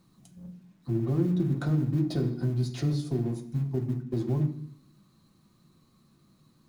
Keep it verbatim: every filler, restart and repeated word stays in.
I'm going to become bitter and distrustful of people because one